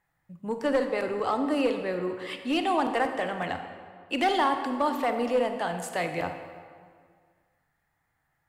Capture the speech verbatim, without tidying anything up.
ಮುಖದಲ್ಲಿ ಬೆವರು, ಅಂಗೈಯಲ್ಲಿ ಬೆವರು, ಏನೋ ಒಂಥರ ತಳಮಳ. ಇದೆಲ್ಲ ತುಂಬ ಫ್ಯಾಮಿಲಿಯರ್ ಅಂತ ಅನಿಸ್ತಾ ಇದೆಯಾ?